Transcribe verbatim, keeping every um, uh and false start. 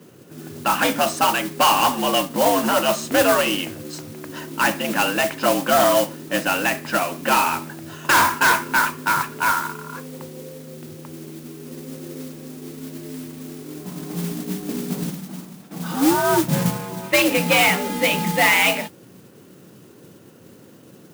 The hypersonic bomb will have blown her to smithereens. I think Electro Girl is Electro gone. Ha ha ha ha ha! Think again, Zigzag.